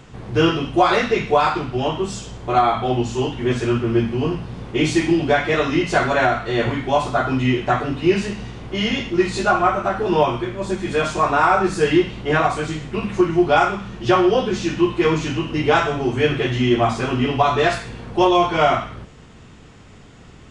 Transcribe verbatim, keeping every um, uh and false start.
dando quarenta e quatro pontos para Paulo Souto, que venceu no primeiro turno. Em segundo lugar, que era Lídice, agora é, é Rui Costa, está com, tá com quinze. E Lídice da Mata está com nove. Eu queria que você fizesse a sua análise aí em relação a isso, tudo que foi divulgado. Já um outro instituto, que é o instituto ligado ao governo, que é de Marcelo Nilo Babesco, coloca